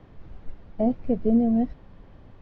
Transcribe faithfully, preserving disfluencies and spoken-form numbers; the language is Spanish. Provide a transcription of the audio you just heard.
es que tiene un eje.